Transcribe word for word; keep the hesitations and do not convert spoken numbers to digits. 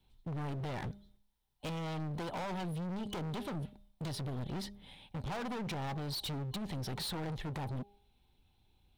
right there. And they all have unique and different disabilities, and part of their job is to do things like sorting through government